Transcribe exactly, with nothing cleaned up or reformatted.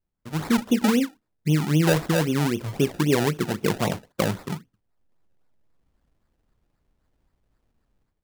実質的にみ、みんな知らずに達成するよねってことをさ、伝えます。